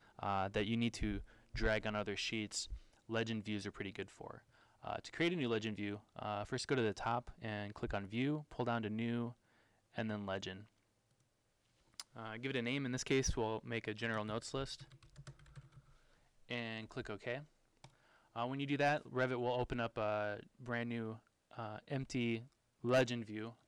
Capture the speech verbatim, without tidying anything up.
uh, that you need to drag on other sheets, legend views are pretty good for. Uh, to create a new legend view, uh, first go to the top and click on View, pull down to New, and then Legend. Uh, give it a name. In this case, we'll make a general notes list, and click OK. Uh, when you do that, Revit will open up a brand new uh, empty legend view